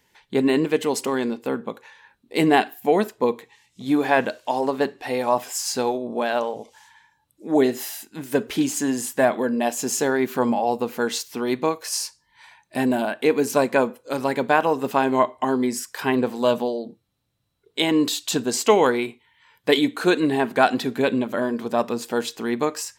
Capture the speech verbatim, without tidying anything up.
You had an individual story in the third book. In that fourth book, you had all of it pay off so well with the pieces that were necessary from all the first three books. And uh, it was like a like a Battle of the Five Armies kind of level end to the story that you couldn't have gotten to, couldn't have earned without those first three books.